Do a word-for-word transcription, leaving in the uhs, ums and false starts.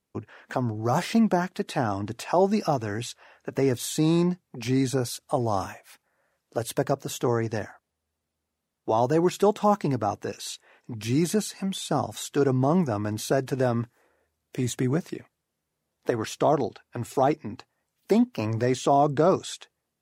come rushing back to town to tell the others that they have seen Jesus alive. Let's pick up the story there. While they were still talking about this, Jesus himself stood among them and said to them, "Peace be with you." They were startled and frightened, thinking they saw a ghost.